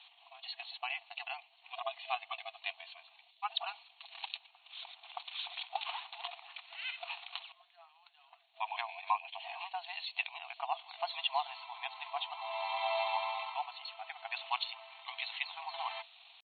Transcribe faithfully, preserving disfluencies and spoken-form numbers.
Como eu disse que essa parede está quebrando, o trabalho que se faz enquanto quanto tempo é isso mesmo? Pode esperar. Vai morrer um animal nessa situação? Muitas vezes, entendeu? O cavalo facilmente morre nesse movimento, tem ótima. Bom, paciência, vai ter com a cabeça forte sim. Como diz o Fino, vai morrer na hora.